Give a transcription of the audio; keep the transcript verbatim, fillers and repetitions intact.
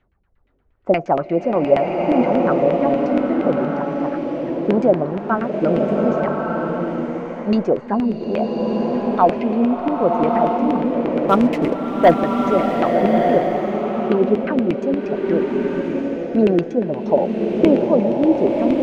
在小学教员变成两位妖精的影响下，逐渐萌发人物思想。一九三五年，郝世英通过结拜金母方式，在本县小分县组织抗日坚强队。秘密泄露后，被迫于一九三六